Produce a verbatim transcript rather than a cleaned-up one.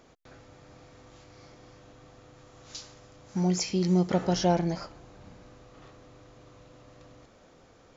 мультфильмы про пожарных